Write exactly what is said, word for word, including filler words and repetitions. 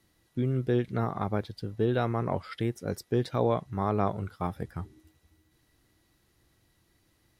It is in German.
Bühnenbildner arbeitete Wildermann auch stets als Bildhauer, Maler und Grafiker.